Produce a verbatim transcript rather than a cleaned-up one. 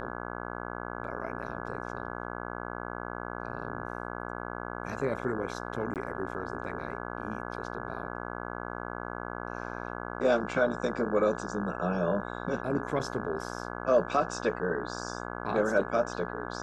Not right now, thankfully. Um, I think I pretty much told you every frozen thing I eat, just about. Yeah, I'm trying to think of what else is in the aisle. Uncrustables. Oh, pot stickers. Pot Never stick- had pot stickers.